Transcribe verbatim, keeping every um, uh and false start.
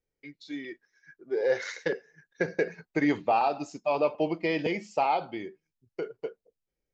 é, privado se torna público e ele nem sabe.